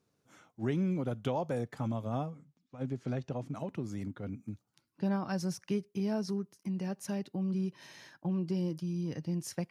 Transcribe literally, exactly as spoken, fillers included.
Ring- oder Doorbell-Kamera, weil wir vielleicht darauf ein Auto sehen könnten. Genau, also es geht eher so in der Zeit um die, um die, die, den Zweck